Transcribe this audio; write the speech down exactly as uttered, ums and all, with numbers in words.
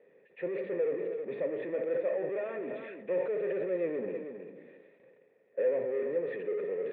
Čo my chceme robiť? My sa musíme predsa obrániť, dokázať, že sme nevinní. A ja vám hovorím, nemusíš dokázať,